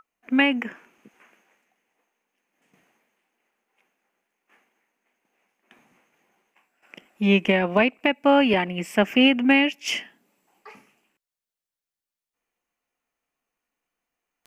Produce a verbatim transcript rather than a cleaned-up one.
Meg. ये गया white paper यानी सफ़ेद मिर्च।